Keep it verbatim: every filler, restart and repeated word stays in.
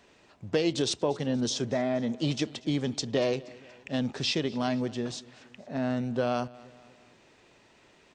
Beige is spoken in the Sudan and Egypt even today, and Cushitic languages. And uh,